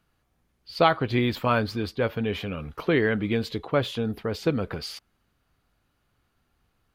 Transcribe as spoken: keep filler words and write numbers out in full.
Socrates finds this definition unclear and begins to question Thrasymachus.